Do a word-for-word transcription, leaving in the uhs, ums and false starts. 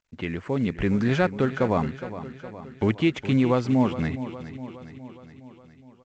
телефоне принадлежат только вам. Утечки невозможны.